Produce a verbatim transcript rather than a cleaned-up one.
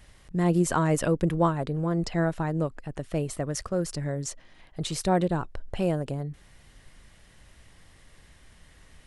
Maggie's eyes opened wide in one terrified look at the face that was close to hers, and she started up, pale again.